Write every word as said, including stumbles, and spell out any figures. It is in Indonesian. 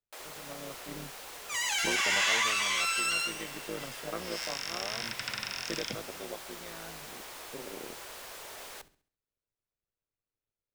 Cuma ngelakuin baru pertama kali saya ngelakuin ngelakuin kayak gitu. Nah sekarang udah paham, tidak pernah tentu waktunya gitu.